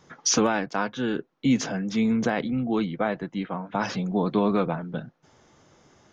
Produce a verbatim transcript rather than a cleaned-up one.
此外，杂志亦曾经在英国以外的地方发行过多个版本。